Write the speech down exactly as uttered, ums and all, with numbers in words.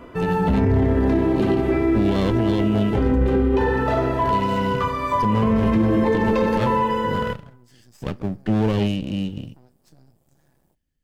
Tomando política, la cultura y, y